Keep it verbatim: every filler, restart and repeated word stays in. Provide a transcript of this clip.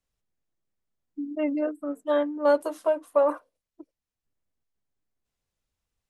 Ne diyorsun sen? What the fuck falan.